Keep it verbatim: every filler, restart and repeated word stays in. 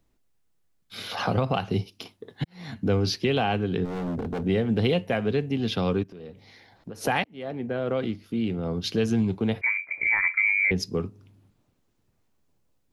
حرام عليك. ده مشكلة عادل إمام، ده, ده بيعمل، ده هي التعبيرات دي اللي شهرته يعني. بس عادي يعني، ده رأيك فيه، ما مش لازم نكون احنا ناس برضه.